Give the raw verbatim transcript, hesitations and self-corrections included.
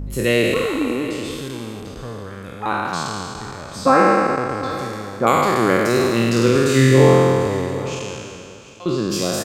Today, uh, site got corrected and delivered to your door.